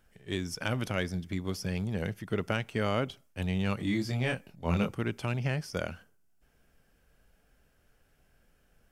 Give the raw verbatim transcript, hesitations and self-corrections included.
is advertising to people saying, you know, if you've got a backyard and you're not using it, why not put a tiny house there?